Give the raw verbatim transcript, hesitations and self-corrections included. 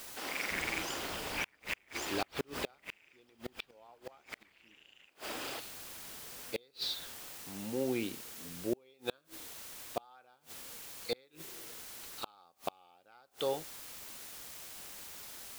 La fruta tiene mucho agua y fibra. Es muy buena para el aparato